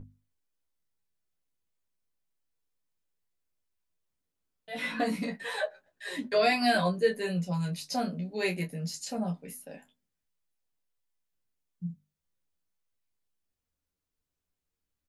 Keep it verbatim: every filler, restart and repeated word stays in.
아니, 여행은 언제든 저는 추천, 누구에게든 추천하고 있어요.